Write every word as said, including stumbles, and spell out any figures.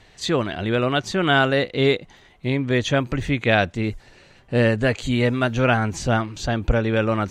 a livello nazionale e invece amplificati eh, da chi è maggioranza sempre a livello nazionale.